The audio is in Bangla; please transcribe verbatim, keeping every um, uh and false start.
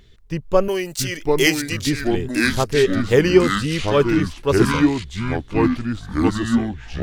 তিপ্পান্ন ইঞ্চির এইচডি ডিসপ্লে, সাথে হেলিও জি পঁয়ত্রিশ প্রসেসর।